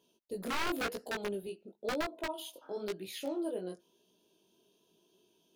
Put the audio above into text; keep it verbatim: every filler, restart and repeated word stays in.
De grûn wurdt de kommende wiken oanpast oan de bysûndere natuerkâldjien.